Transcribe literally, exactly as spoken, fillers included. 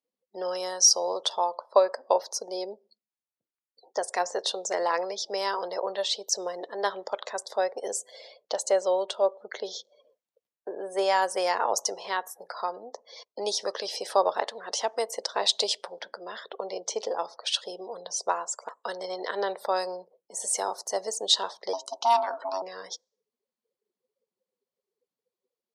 neue Soul-Talk-Folge aufzunehmen. Das gab es jetzt schon sehr lange nicht mehr und der Unterschied zu meinen anderen Podcast-Folgen ist, dass der Soul-Talk wirklich sehr, sehr aus dem Herzen kommt, nicht wirklich viel Vorbereitung hat. Ich habe mir jetzt hier drei Stichpunkte gemacht und den Titel aufgeschrieben und das war's. Und in den anderen Folgen ist es ja oft sehr wissenschaftlich. Ja, ich